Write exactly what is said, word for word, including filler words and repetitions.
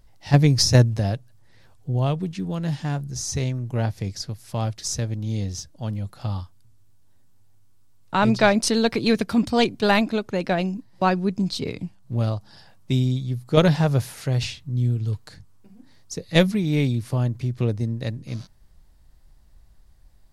Having said that, why would you want to have the same graphics for five to seven years on your car? I'm going to look at you with a complete blank look there going, why wouldn't you? Well, the you've got to have a fresh new look. Mm-hmm. So every year you find people in, in, in